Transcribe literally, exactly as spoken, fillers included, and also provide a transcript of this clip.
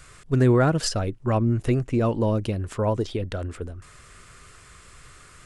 When they were out of sight, Robin thanked the outlaw again for all that he had done for them.